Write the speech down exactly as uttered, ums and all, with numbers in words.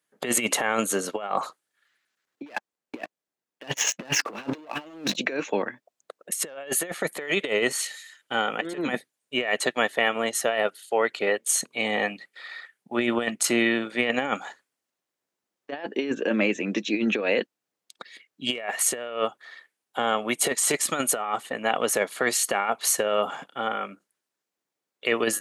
busy towns as well. Yeah, yeah, that's that's cool. How, how long did you go for? So I was there for thirty days. Um, I mm. took my yeah, I took my family. So I have four kids, and we went to Vietnam. That is amazing. Did you enjoy it? Yeah. So uh, we took six months off, and that was our first stop. So um, it was